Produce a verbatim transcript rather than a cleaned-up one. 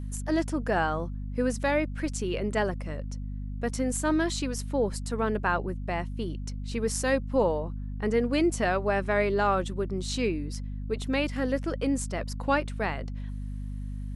A little girl who was very pretty and delicate, but in summer she was forced to run about with bare feet. She was so poor, and in winter wear very large wooden shoes, which made her little insteps quite red.